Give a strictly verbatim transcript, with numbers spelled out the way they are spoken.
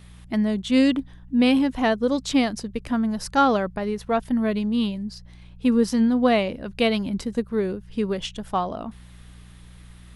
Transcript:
and though Jude may have had little chance of becoming a scholar by these rough and ready means, he was in the way of getting into the groove he wished to follow.